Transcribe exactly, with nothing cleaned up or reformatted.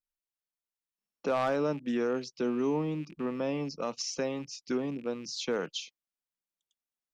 The island bears the ruined remains of Saint Duinwen's church.